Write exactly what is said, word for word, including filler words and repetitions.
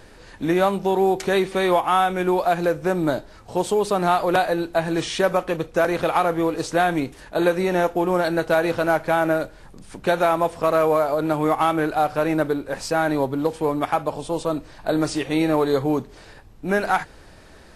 لينظروا كيف يعامل أهل الذمة، خصوصا هؤلاء أهل الشبق بالتاريخ العربي والإسلامي الذين يقولون أن تاريخنا كان كذا مفخرة وأنه يعامل الآخرين بالإحسان وباللطف والمحبة، خصوصا المسيحيين واليهود. من أح